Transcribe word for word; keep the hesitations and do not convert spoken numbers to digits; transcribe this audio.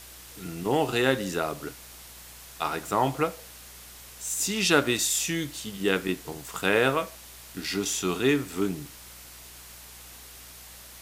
non réalisable. Par exemple, si j'avais su qu'il y avait ton frère, je serais venu.